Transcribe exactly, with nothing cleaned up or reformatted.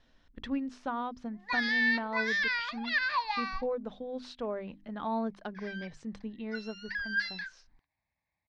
Between sobs and feminine maledictions, she poured the whole story in all its ugliness into the ears of the princess.